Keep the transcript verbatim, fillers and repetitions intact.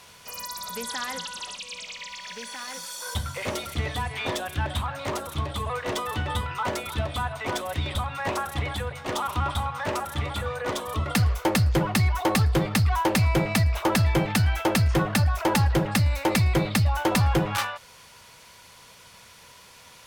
विशाल विशाल एही से लागी गना धनी हो गोड़ हो मानी द बात करी हमें हाथ जोड़ आहा हमें हाथ जोड़ हो धनी पूछ कागे धनी सरकार जी